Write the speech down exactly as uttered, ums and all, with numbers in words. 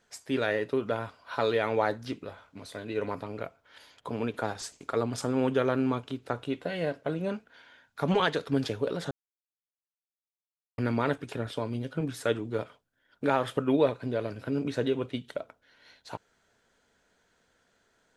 Pasti lah ya, itu udah hal yang wajib lah masalahnya di rumah tangga. Komunikasi. Kalau masalah mau jalan sama kita-kita ya palingan kamu ajak teman cewek lah mana-mana pikiran suaminya kan bisa juga. Nggak harus berdua kan jalan, kan bisa aja bertiga.